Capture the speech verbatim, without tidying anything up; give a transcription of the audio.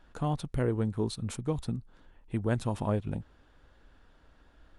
cart of periwinkles, and forgotten, he went off idling.